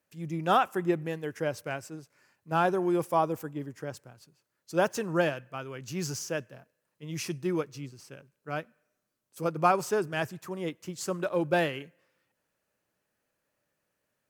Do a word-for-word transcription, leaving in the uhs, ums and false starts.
If you do not forgive men their trespasses, neither will your Father forgive your trespasses. So that's in red, by the way. Jesus said that. And you should do what Jesus said, right? So what the Bible says, Matthew twenty-eight, teach them to obey.